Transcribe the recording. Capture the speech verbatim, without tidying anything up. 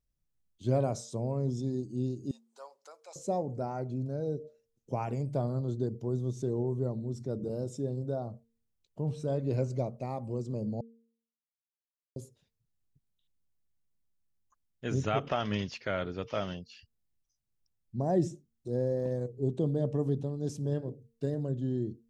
gerações e, e, e dão tanta saudade, né? Quarenta anos depois você ouve a música dessa e ainda consegue resgatar boas memórias. Muito. Exatamente, cara, exatamente. Mas é, eu também aproveitando nesse mesmo tema de